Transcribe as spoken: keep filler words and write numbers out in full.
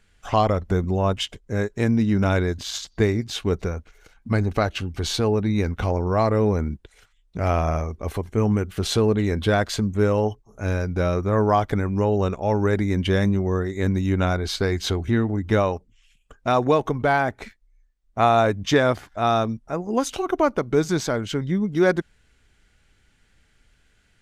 product that launched uh, in the United States with a manufacturing facility in Colorado and uh, a fulfillment facility in Jacksonville. And uh, they're rocking and rolling already in January in the United States. So here we go. Uh, welcome back, uh, Jeff. Um, let's talk about the business side. So you, you had to